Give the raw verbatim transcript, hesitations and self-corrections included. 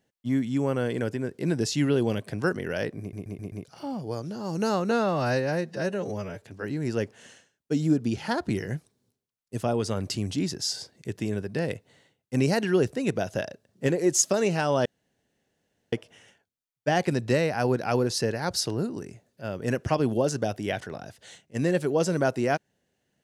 you you want to, you know, at the end of, end of this, you really want to convert me, right? And he, he, he, he, oh, well, no, no, no, I, I, I don't want to convert you. And he's like, but you would be happier if I was on Team Jesus at the end of the day. And he had to really think about that. And it's funny how like, like back in the day, I would, I would have said, absolutely. Um, and it probably was about the afterlife. And then if it wasn't about the afterlife,